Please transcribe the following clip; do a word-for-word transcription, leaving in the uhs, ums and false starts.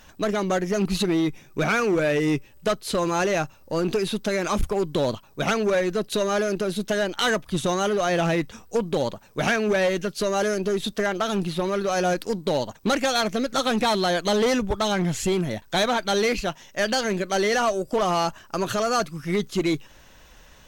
markaan baaritaan ku sameeyay waxaan waayay dad Soomaali ah oo inta isu tageen afka u dooda waxaan waayay dad Soomaali oo inta isu tageen agabkii Soomaalidu ay lahayd u dooda waxaan waayay dad Soomaali oo inta isu tageen dhaqankii Soomaalidu ay lahayd u dooda markaad aragto mid dhaqanka hadlaya dhaliil buu dhaqanka siinaya qaybaha dhaliisha ee dhaqanka dhaliilaha uu ku lahaa ama khaladaadku kaga jiray